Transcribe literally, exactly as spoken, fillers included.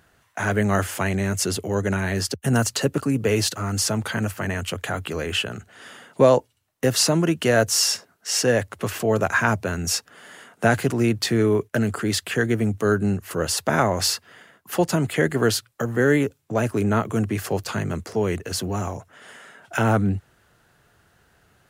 having our finances organized, and that's typically based on some kind of financial calculation. Well, if somebody gets sick before that happens, that could lead to an increased caregiving burden for a spouse. Full-time caregivers are very likely not going to be full-time employed as well. Um,